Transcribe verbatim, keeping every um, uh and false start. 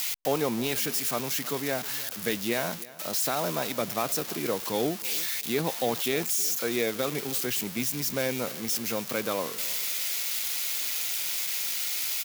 O ňom nie všetci fanúšikovia vedia. Stále má iba dvadsaťtri rokov. Jeho otec je veľmi úspešný biznismen. Myslím, že on predal